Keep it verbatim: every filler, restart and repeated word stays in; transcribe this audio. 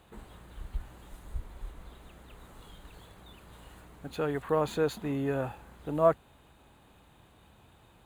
That's how you process the, uh, the knock.